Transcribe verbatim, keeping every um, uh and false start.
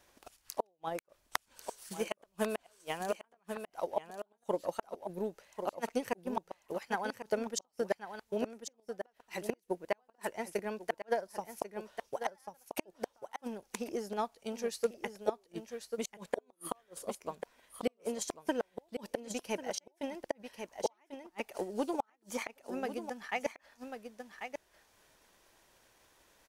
اوه ماي جاد، دي حته مهمه قوي. يعني انا مهمه او انا بخرج او او جروب احنا الاثنين خارجين مع بعض، واحنا وانا مهتمه بالشخص ده، احنا وانا مهتمه بالشخص ده، فتح الفيسبوك بتاعه، فتح الانستجرام بتاعه، بدأ الانستجرام وبدأ اتصفح، وانه he is not interested is not interested مش مهتم خالص اصلا. لان الشخص اللي مهتم بيك هيبقى شايف ان انت بيك هيبقى شايف ان انت وجوده معاك دي حاجه مهمه جدا، حاجه مهمه جدا، حاجه